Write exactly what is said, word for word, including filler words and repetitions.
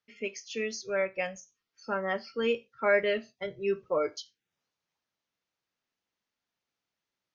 fixtures were against Llanelli, Cardiff and Newport.